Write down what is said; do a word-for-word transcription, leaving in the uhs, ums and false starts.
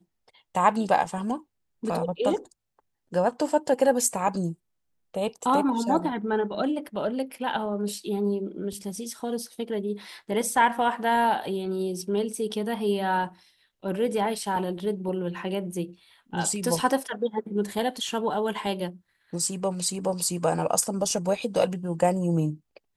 تعبني بقى، فاهمه؟ بتقول ايه؟ فبطلت. جربته فتره كده بس تعبني. تعبت اه، تعبت ما هو بسببه. متعب. ما انا بقول لك بقول لك لا، هو مش يعني مش لذيذ خالص الفكره دي. ده لسه عارفه واحده، يعني زميلتي كده، هي اوريدي عايشه على الريد بول والحاجات دي. آه، مصيبه. بتصحى تفطر بيها، انت متخيله؟ بتشربه اول حاجه. مصيبه مصيبه مصيبه، انا اصلا بشرب واحد وقلبي بيوجعني يومين.